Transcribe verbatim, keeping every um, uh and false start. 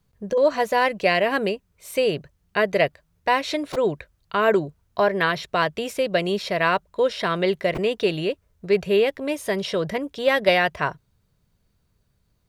दो हजार ग्यारह में सेब, अदरक, पैशन फ़्रूट, आड़ू और नाशपाती से बनी शराब को शामिल करने के लिए विधेयक में संशोधन किया गया था।